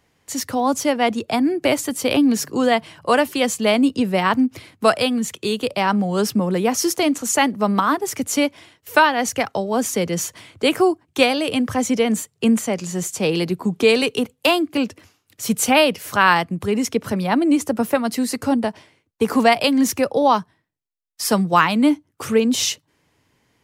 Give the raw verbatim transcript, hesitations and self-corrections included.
kåret til at være de anden bedste til engelsk ud af otteogfirs lande i verden, hvor engelsk ikke er modersmålet. Jeg synes, det er interessant, hvor meget det skal til, før der skal oversættes. Det kunne gælde en præsidents indsættelsestale. Det kunne gælde et enkelt citat fra den britiske premierminister på femogtyve sekunder. Det kunne være engelske ord som whine, cringe,